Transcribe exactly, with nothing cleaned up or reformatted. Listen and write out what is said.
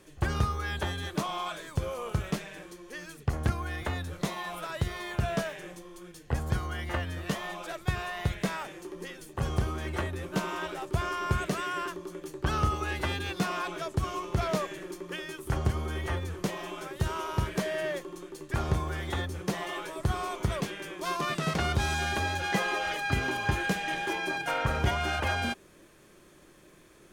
Doing it in Hollywood. He's doing it in Zaire. He's doing it in Jamaica. He's doing it in Alabama. Doing it in Acapulco. He's doing it in Miami. Doing it in Morocco.